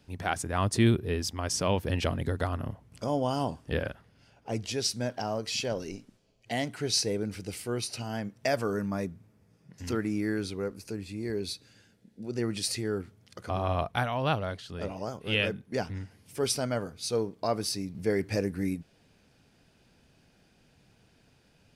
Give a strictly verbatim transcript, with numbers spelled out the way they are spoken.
he passed it down to is myself and Johnny Gargano. Oh, wow. Yeah. I just met Alex Shelley and Chris Sabin for the first time ever in my thirty years or whatever, thirty-two years. They were just here a couple uh, at All Out, actually. At All Out, right? Yeah. Right? Yeah. Mm-hmm. First time ever. So obviously very pedigreed.